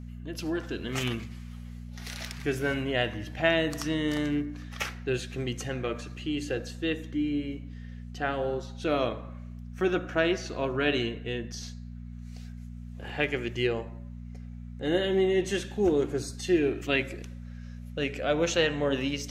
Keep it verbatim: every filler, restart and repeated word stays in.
it's worth it. I mean, because then you add these pads in. Those can be ten bucks a piece. That's fifty. Towels. So for the price already, it's a heck of a deal. And I mean, it's just cool because too, like, like I wish I had more of these